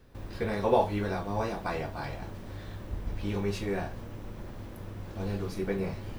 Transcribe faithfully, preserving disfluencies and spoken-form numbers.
คือนายเขาบอกพี่ไปแล้วว่าอย่าไปอย่าไปอ่ะพี่ก็ไม่เชื่อเราจะดูซิเป็นไง